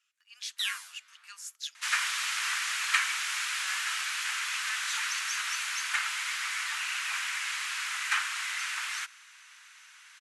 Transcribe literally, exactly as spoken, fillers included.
inesperados, porque ele se desmontou.